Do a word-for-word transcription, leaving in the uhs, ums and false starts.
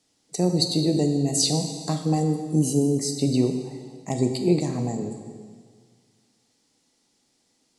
Directeur du studio d'animation Harman Ising Studio avec Hugues Harman.